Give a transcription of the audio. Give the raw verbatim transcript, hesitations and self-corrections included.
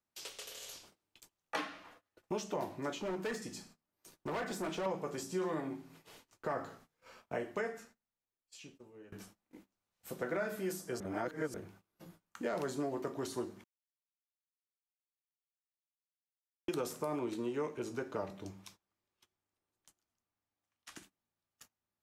Ну что, начнем тестить. Давайте сначала потестируем, как iPad считывает фотографии с эс ди ар. Я возьму вот такой свой и достану из нее эс ди карту.